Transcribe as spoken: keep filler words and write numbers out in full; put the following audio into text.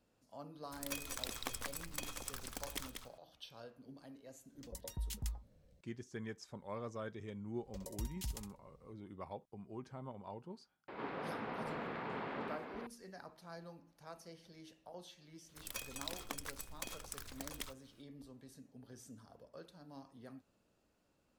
online auf Handys der Betroffenen vor Ort schalten, um einen ersten Überblick zu bekommen. Geht es denn jetzt von eurer Seite her nur um Oldies, um, also überhaupt um Oldtimer, um Autos? Ja, also bei uns in der Abteilung tatsächlich ausschließlich genau um das Fahrzeugsegment, das ich eben so ein bisschen umrissen habe. Oldtimer, Young